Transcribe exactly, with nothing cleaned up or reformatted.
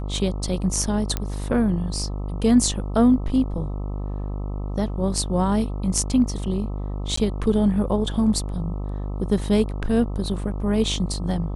She had taken sides with foreigners against her own people. That was why, instinctively, she had put on her old homespun with the vague purpose of reparation to them.